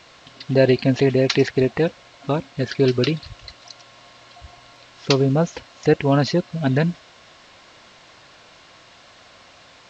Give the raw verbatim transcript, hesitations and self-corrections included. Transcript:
There you can see directory is created for S Q L Buddy. So we must set ownership and then